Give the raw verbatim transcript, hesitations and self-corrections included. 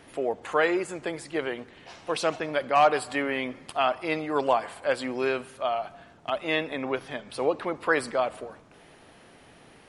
for praise and thanksgiving for something that God is doing uh, in your life as you live uh, uh, in and with Him. So what can we praise God for?